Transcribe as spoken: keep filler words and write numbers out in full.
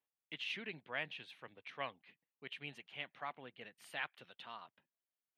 It's shooting branches from the trunk, which means it can't properly get its sap to the top.